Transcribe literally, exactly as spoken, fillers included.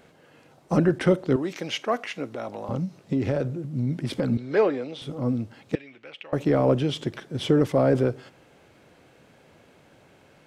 undertook the reconstruction of Babylon. He had he spent millions on getting the best archaeologists to certify the